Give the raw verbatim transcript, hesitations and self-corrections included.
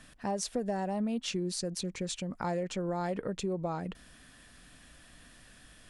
"As for that I may choose," said Sir Tristram, "either to ride or to abide."